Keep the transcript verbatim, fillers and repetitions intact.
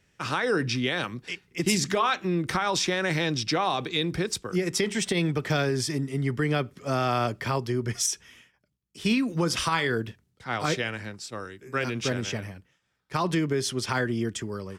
hire a G M. It's, He's gotten Kyle Shanahan's job in Pittsburgh. Yeah, it's interesting because, and, and you bring up uh, Kyle Dubas, he was hired. Kyle I, Shanahan, sorry. Brendan, uh, Brendan Shanahan. Shanahan. Kyle Dubas was hired a year too early.